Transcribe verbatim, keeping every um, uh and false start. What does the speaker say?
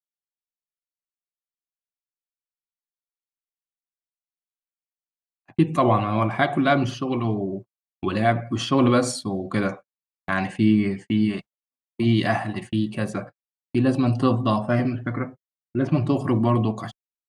أكيد طبعًا، هو الحياة كلّها مش شغل و ولعب، مش شغل بس وكده، يعني في في في أهل، في كذا، في لازمًا تفضى، فاهم الفكرة؟ لازمًا تخرج برضُك عش